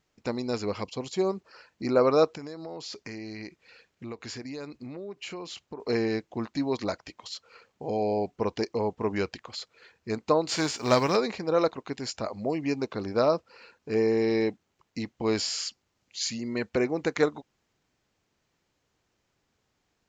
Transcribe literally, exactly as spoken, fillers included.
vitaminas de baja absorción, y la verdad tenemos eh, lo que serían muchos eh, cultivos lácticos o, prote o probióticos. Entonces, la verdad en general la croqueta está muy bien de calidad, eh, y pues si me pregunta que algo